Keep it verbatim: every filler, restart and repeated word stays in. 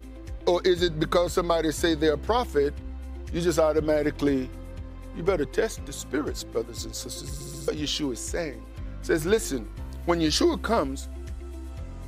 Or is it because somebody say they're a prophet, you just automatically, you better test the spirits, brothers and sisters. This is what Yeshua is saying. It says, listen, when Yeshua comes,